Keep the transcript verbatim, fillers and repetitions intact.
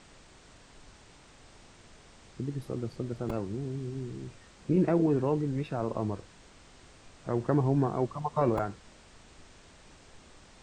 اديك السؤال ده، السؤال ده سهل أوي. مين أول راجل مشي على القمر؟ أو كما هم أو كما قالوا يعني.